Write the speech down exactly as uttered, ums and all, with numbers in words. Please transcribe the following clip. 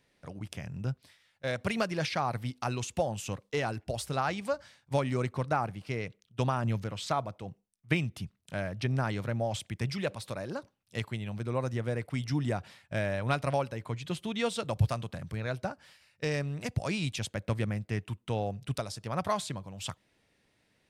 weekend. Eh, prima di lasciarvi allo sponsor e al post live, voglio ricordarvi che domani, ovvero sabato venti eh, gennaio, avremo ospite Giulia Pastorella, e quindi non vedo l'ora di avere qui Giulia eh, un'altra volta ai Cogito Studios, dopo tanto tempo in realtà. Ehm, e poi ci aspetta ovviamente tutto, tutta la settimana prossima con un sacco